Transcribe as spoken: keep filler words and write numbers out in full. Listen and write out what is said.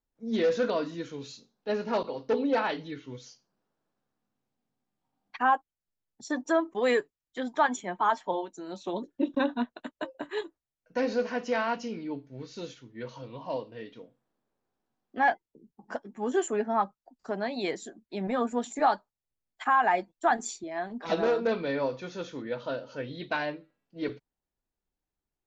也是搞艺术史，但是他要搞东亚艺术史。他是真不会，就是赚钱发愁，只能说。但是他家境又不是属于很好的那种。那可不是属于很好，可能也是也没有说需要他来赚钱。可能啊，那那没有，就是属于很很一般，也